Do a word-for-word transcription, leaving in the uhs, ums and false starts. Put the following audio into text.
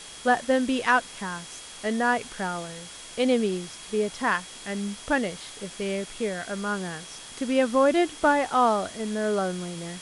Let them be outcasts and night prowlers, enemies to be attacked and punished if they appear among us, to be avoided by all in their loneliness.